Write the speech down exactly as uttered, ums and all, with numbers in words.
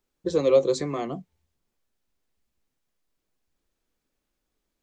empezando la otra semana.